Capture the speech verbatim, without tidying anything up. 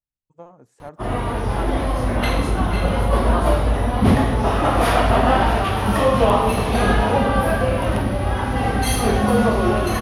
Da sert olunca